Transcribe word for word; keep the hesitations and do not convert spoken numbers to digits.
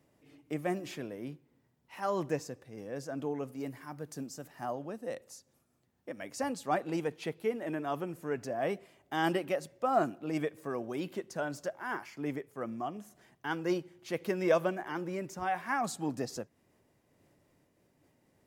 Eventually, hell disappears and all of the inhabitants of hell with it. It makes sense, right? Leave a chicken in an oven for a day and it gets burnt. Leave it for a week, it turns to ash. Leave it for a month and the chicken, the oven, and the entire house will disappear.